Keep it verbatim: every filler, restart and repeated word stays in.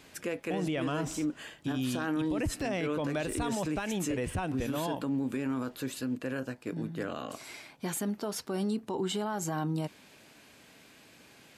un día más y, y por este conversamos tan interesante, no? Tomu věnovat, což jsem teda taky udělala. Já jsem to spojení použila záměr.